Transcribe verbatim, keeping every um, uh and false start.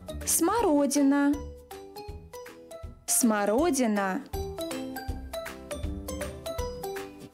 Смородина. Смородина.